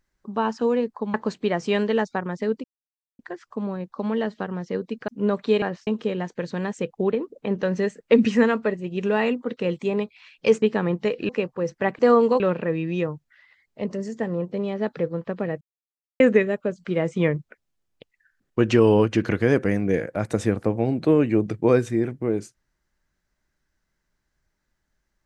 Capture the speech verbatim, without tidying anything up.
va sobre como la conspiración de las farmacéuticas, como de cómo las farmacéuticas no quieren que las personas se curen, entonces empiezan a perseguirlo a él porque él tiene específicamente lo que pues prácticamente hongo lo revivió. Entonces también tenía esa pregunta para ti de esa conspiración. Pues yo, yo creo que depende. Hasta cierto punto yo te puedo decir, pues,